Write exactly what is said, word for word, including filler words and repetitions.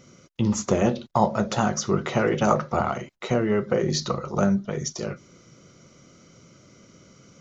Instead, all attacks were carried out by carrier-based or land-based aircraft.